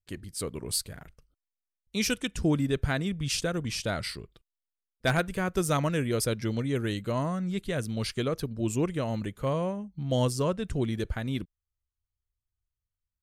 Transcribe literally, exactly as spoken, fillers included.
که پیتزا درست کرد. این شد که تولید پنیر بیشتر و بیشتر شد. در حدی که حتی زمان ریاست جمهوری ریگان یکی از مشکلات بزرگ آمریکا مازاد تولید پنیر بود.